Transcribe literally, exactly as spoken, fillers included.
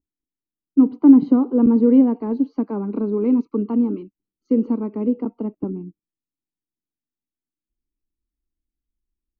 No obstant això, la majoria de casos s'acaben resolent espontàniament, sense requerir cap tractament.